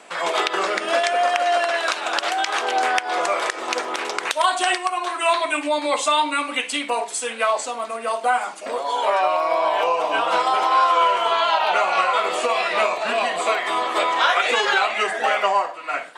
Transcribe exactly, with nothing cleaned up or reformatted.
Well, I'll tell you what I'm going to do. I'm going to do one more song, then I'm going to get T-Boat to sing y'all some. I know y'all dying for it. Oh, no, no, man, I done sung enough. You keep singing. I told you I'm just playing the harp tonight.